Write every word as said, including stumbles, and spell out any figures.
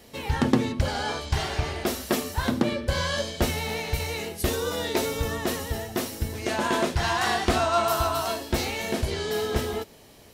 Happy birthday, happy birthday to you. We are glad God made you.